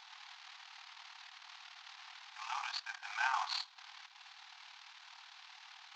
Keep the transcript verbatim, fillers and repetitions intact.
You'll notice that the mouse